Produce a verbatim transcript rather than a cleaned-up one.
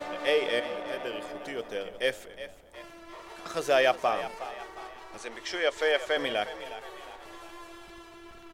ל-איי אם בתדר איכותי יותר, אף אף. ככה זה היה פעם. אז הם ביקשו יפה יפה מילה.